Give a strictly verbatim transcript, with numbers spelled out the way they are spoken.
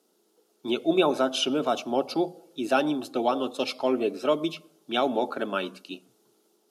Nie umiał zatrzymywać moczu i zanim zdołano cośkolwiek zrobić, miał mokre majtki.